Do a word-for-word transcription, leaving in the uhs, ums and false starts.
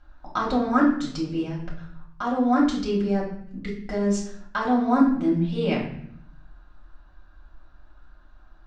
I don't want to divvy up. I don't want to divvy up because I don't want them here.